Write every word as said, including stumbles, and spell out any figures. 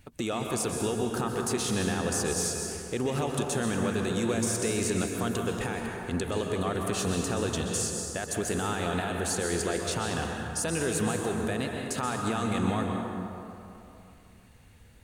The Office of Global Competition Analysis. It will help determine whether the U S stays in the front of the pack in developing artificial intelligence. That's with an eye on adversaries like China. Senators Michael Bennet, Todd Young, and Mark